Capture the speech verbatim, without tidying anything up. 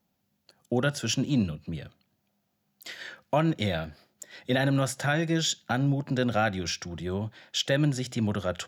Oder zwischen Ihnen und mir. On Air. In einem nostalgisch anmutenden Radiostudio stemmen sich die Moderatoren